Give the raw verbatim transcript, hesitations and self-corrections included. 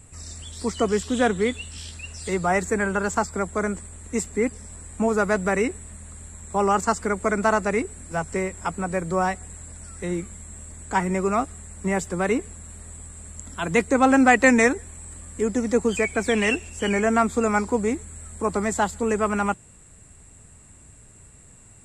Post office কুজারপিট। এই ভাইয়ের চ্যানেলটারে subscribe করেন স্পিড মৌজা বেদবাড়ি, ফলোয়ার সাবস্ক্রাইব করেন তাড়াতাড়ি, যাতে আপনাদের দোয়ায় এই কাহিনীগুলো নিয়ে আসতে পারি। আর দেখতে পারলেন ভাই চ্যানেল ইউটিউবে খুলছে একটা চ্যানেল, চ্যানেলের নাম সুলেমান কবি। প্রথমে সার্চ করলে পাবেন আমার